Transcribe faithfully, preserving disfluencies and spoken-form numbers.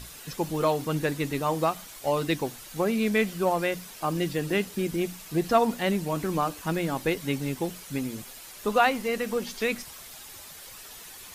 इसको पूरा ओपन करके दिखाऊंगा। और देखो वही इमेज जो हमें हमने जनरेट की थी विदाउट एनी वाटरमार्क हमें यहाँ पे देखने को मिली है। तो गाइस ये देखो स्ट्रिक्स